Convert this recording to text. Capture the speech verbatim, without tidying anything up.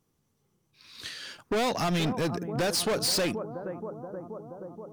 Well, I mean, well, I mean that's what Satan.